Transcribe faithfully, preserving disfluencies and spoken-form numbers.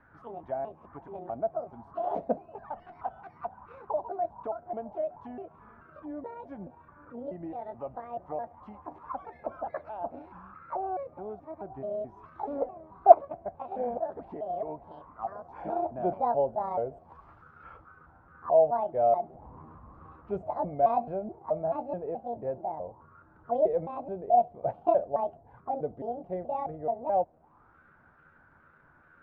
Jack between my methods and stuff. Oh, let's document it too. You imagine me at the backdrop keep. Oh, those are the days. Okay, okay. This whole time. Oh my god. Just imagine, imagine if he did though. Imagine if, like, when the beam came down, he goes, help.